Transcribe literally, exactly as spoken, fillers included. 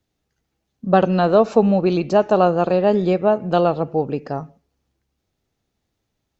Bernadó fou mobilitzat a la darrera lleva de la República.